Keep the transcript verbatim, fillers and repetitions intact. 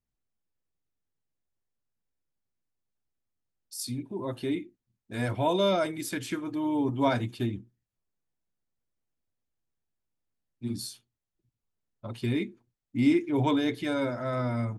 Cinco, ok. É, rola a iniciativa do, do Arik aí. Isso. Ok. E eu rolei aqui a, a,